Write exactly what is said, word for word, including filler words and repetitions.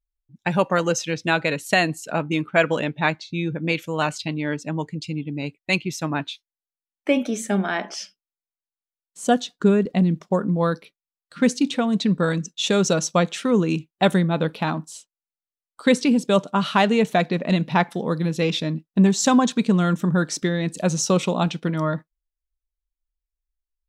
I hope our listeners now get a sense of the incredible impact you have made for the last ten years and will continue to make. Thank you so much. Thank you so much. Such good and important work. Christy Turlington Burns shows us why truly every mother counts. Christy has built a highly effective and impactful organization, and there's so much we can learn from her experience as a social entrepreneur.